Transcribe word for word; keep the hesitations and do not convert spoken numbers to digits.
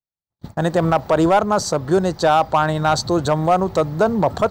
અને તેમના પરિવારના સભ્યોને ચા પાણી નાસ્તો જમવાનું તદ્દન મફત